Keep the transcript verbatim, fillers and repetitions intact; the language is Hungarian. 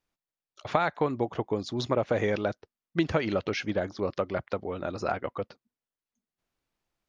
A fákon, bokrokon zúzmara fehér lett, mintha illatos virágzóatag lepte volna el az ágakat.